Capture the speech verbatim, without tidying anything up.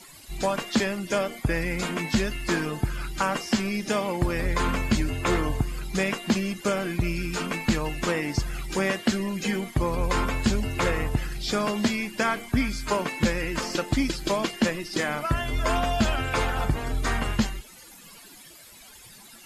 Watching the things you do, I see the way you grew. Make me believe your ways. Where do you go to play? Show me that peaceful place, a peaceful place, yeah.